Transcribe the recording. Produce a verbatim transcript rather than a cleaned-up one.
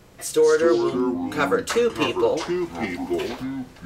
Next order will cover two people.